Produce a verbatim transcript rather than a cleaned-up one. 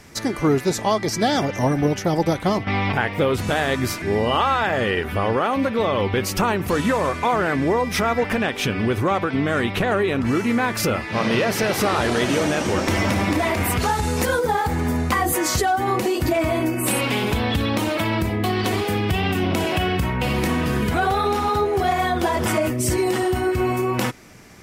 Mexican cruise this August now at r m world travel dot com. Pack those bags live around the globe. It's time for your R M World Travel Connection with Robert and Mary Carey and Rudy Maxa on the S S I Radio Network. Let's buckle up as the show begins.